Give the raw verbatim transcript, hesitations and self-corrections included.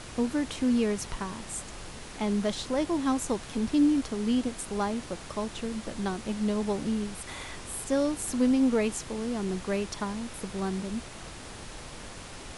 Over two years passed, and the Schlegel household continued to lead its life of cultured but not ignoble ease, still swimming gracefully on the grey tides of London.